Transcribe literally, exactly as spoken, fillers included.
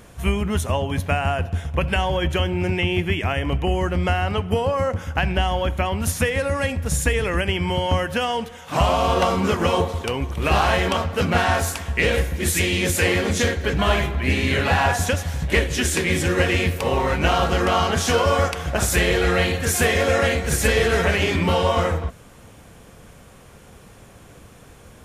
Food was always bad, but now I joined the Navy, I am aboard a man of war, and now I found the sailor ain't the sailor anymore. Don't haul on the rope, don't climb up the mast. If you see a sailing ship, it might be your last. Just get your civvies ready for another on ashore. A sailor ain't the sailor, ain't the sailor anymore.